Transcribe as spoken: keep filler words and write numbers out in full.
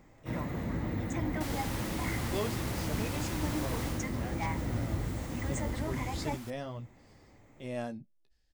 Sitting down, and